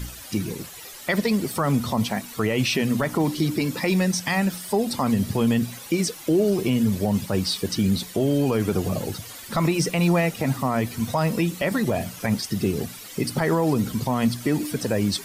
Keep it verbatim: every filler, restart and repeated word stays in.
deal. Everything from contract creation, record keeping, payments, and full-time employment is all in one place for teams all over the world. Companies anywhere can hire compliantly everywhere thanks to Deal. It's payroll and compliance built for today's